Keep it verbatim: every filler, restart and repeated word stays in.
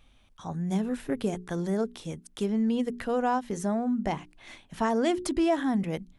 I'll never forget the little kid giving me the coat off his own back. If I live to be a hundred,